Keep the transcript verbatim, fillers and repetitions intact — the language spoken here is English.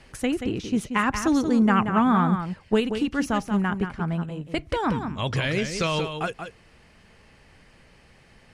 Safety. She's, She's absolutely, absolutely not, not wrong. wrong. Way to Way keep, keep herself from not becoming, becoming a victim. Okay, okay so... so I, I,